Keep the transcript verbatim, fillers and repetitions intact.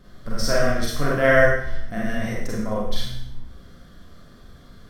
But instead I just put it there and then I hit demote.